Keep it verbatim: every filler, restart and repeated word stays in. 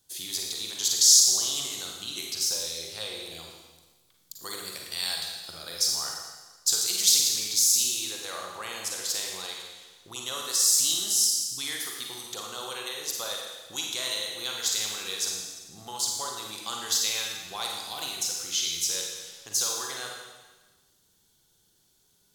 confusing to even just explain in a meeting to say, hey, you know, we're going to make an ad about A S M R. So it's interesting to me to see that there are brands that are saying, like, we know this seems weird for people who don't know what it is, but we get it, we understand what it is, and most importantly, we understand why the audience appreciates it, and so we're going to